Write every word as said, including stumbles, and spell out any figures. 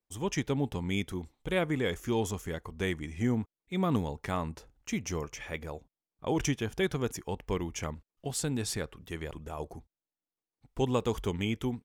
Zvoči tomuto mýtu prejavili aj filozofi ako David Hume, Immanuel Kant či George Hegel. A určite v tejto veci odporúčam osemdesiatu deviatu dávku. Podľa tohto mýtu